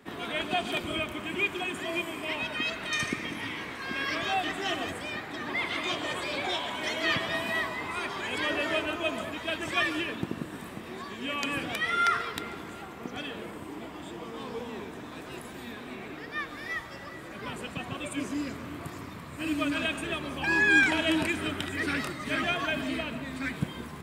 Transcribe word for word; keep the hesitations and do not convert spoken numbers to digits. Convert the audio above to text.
Allez, allez, accélère mon grand. Allez,